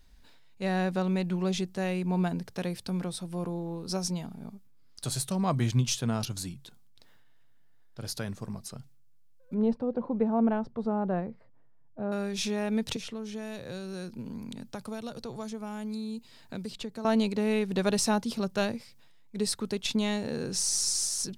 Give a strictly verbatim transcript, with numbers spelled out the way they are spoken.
je velmi důležitý moment, který v tom rozhovoru zazněl. Jo. Co si z toho má běžný čtenář vzít? Tady z té informace. Mně z toho trochu běhal mráz po zádech, že mi přišlo, že takovéhle to uvažování bych čekala někdy v devadesátých letech, kdy skutečně